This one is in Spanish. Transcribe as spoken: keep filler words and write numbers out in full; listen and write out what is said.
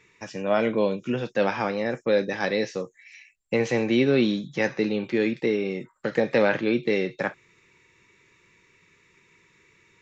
haciendo algo, incluso te vas a bañar, puedes dejar eso encendido y ya te limpió y te, prácticamente barrió y te trapeó